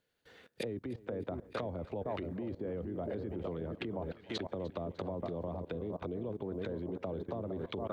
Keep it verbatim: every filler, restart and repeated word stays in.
Ei pisteitä, kauhean floppi. Biisi ei ole hyvä, esitys oli ihan kiva. Sitten sanotaan, että valtion rahat ei riittänyt ilotulitteisiin, mitä olisi tarvittu.